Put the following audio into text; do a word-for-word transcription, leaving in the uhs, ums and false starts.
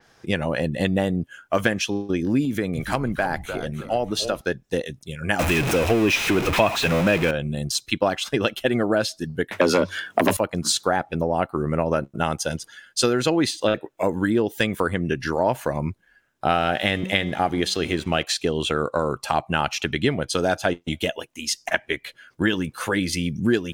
you know, and, and then eventually leaving and coming back, back and all the stuff that, that you know, now the, the whole issue with the Bucks and Omega and, and people actually like getting arrested because of, of a fucking scrap in the locker room and all that nonsense. So there's always like a real thing for him to draw from. Uh, and, and obviously his mic skills are, are top notch to begin with. So that's how you get like these epic, really crazy, really